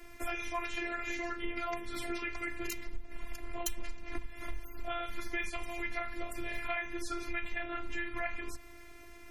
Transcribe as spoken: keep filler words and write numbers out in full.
I just want to share a short email just really quickly. Um, uh, just based on what we talked about today. Hi, this is McKenna J. Brackens.